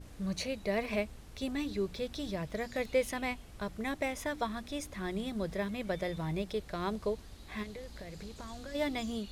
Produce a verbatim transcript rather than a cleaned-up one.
मुझे डर है कि मैं यूके की यात्रा करते समय अपना पैसा वहाँ की स्थानीय मुद्रा में बदलवाने के काम को हैंडल कर भी पाऊँगा या नहीं।